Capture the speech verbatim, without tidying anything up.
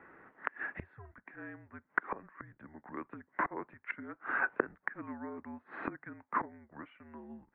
He soon became the country Democratic Party chair and Colorado's second congressional